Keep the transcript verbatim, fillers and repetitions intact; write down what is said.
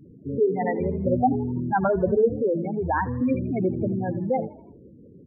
ചെയ്യുന്നത് നമ്മൾ ഉപദ്രവിച്ചു കഴിഞ്ഞാൽ ഈ വാക്സിനേഷൻ എടുക്കുന്നതിന്റെ